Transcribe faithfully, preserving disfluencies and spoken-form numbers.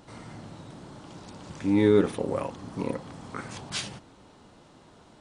Beautiful welt. You know.